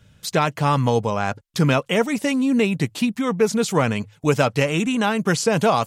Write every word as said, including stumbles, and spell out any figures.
dot com mobile app to mail everything you need to keep your business running with up to eighty-nine percent off